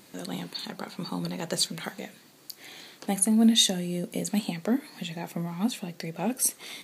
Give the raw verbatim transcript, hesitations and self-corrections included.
The lamp I brought from home, and I got this from Target. Next thing I'm going to show you is my hamper, which I got from Ross for like three bucks.